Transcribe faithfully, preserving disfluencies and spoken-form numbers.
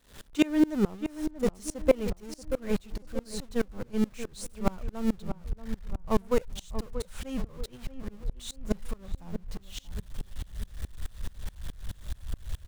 During the month, the disabilities created a considerable interest throughout London, of which Doctor Fleabody reached the full advantage.